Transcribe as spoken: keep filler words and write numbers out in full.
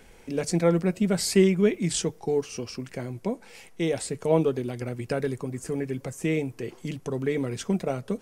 La centrale operativa segue il soccorso sul campo e a seconda della gravità delle condizioni del paziente, il problema riscontrato,